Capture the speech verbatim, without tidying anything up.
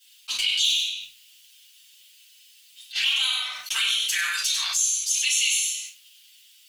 Breaking down the task. So this is